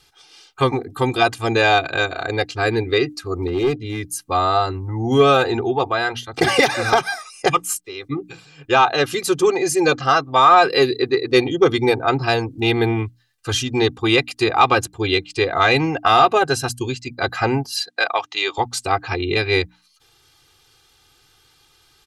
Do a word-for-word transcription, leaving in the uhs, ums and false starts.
Komme komm grad von der äh, einer kleinen Welttournee, die zwar nur in Oberbayern stattgefunden hat, trotzdem. Ja, äh, viel zu tun ist in der Tat wahr. Äh, d- den überwiegenden Anteil nehmen verschiedene Projekte, Arbeitsprojekte ein. Aber, das hast du richtig erkannt, äh, auch die Rockstar-Karriere